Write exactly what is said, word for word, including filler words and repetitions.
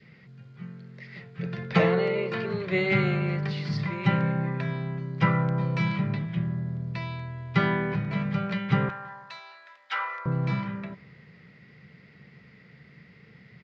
But the panic invades your sphere.